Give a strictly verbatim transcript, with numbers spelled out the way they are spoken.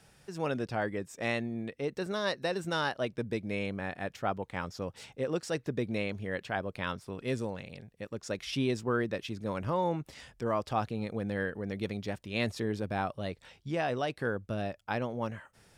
is one of the targets, and it does not that is not like the big name at, at Tribal Council. It looks like the big name here at Tribal Council is Elaine. It looks like she is worried that she's going home. They're all talking when they're when they're giving Jeff the answers about like, yeah, I like her, but I don't want her